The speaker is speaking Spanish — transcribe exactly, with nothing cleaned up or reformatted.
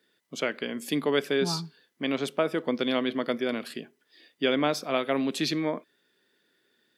O sea, que en cinco veces wow. menos espacio contenía la misma cantidad de energía. Y además alargaron muchísimo